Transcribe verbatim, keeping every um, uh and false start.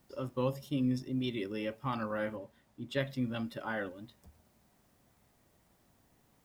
of both kings immediately upon arrival, ejecting them to Ireland.